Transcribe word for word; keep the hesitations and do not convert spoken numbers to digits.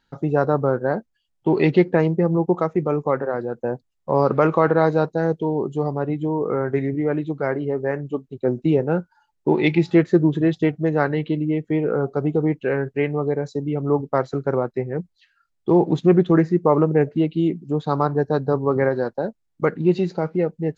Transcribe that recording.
काफी ज्यादा बढ़ रहा है। तो एक एक टाइम पे हम लोग को काफी बल्क ऑर्डर आ जाता है। और बल्क ऑर्डर आ जाता है तो जो हमारी जो डिलीवरी वाली जो गाड़ी है, वैन जो निकलती है ना, तो एक स्टेट से दूसरे स्टेट में जाने के लिए फिर कभी कभी ट्रेन वगैरह से भी हम लोग पार्सल करवाते हैं। तो उसमें भी थोड़ी सी प्रॉब्लम रहती है कि जो सामान रहता है दब वगैरह जाता है। बट ये चीज काफी अपने